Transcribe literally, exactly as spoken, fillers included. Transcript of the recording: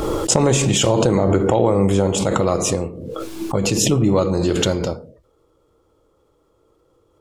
Co myślisz o tym, aby połę wziąć na kolację? Ojciec lubi ładne dziewczęta.